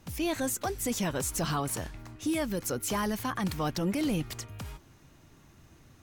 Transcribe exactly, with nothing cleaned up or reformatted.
Faires und sicheres Zuhause. Hier wird soziale Verantwortung gelebt.